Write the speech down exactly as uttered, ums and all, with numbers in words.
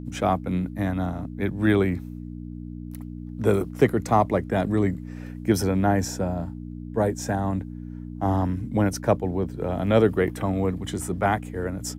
shop, and, and uh, it really, the thicker top like that really gives it a nice uh, bright sound um, when it's coupled with uh, another great tone wood, which is the back here, and it's